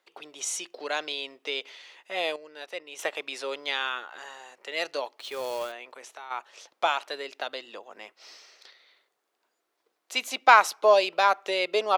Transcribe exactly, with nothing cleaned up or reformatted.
quindi sicuramente è un tennista che bisogna eh, tenere d'occhio in questa parte del tabellone. Tsitsipas poi batte Benoit